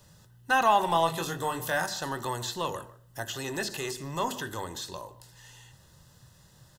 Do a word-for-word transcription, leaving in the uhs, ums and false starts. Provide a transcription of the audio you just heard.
Not all the molecules are going fast, some are going slower. Actually, in this case, most are going slow.